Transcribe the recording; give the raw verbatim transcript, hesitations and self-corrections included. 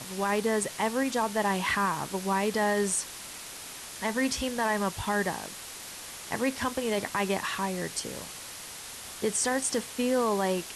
Why does every job that I have, why does every team that I'm a part of, every company that I get hired to, it starts to feel like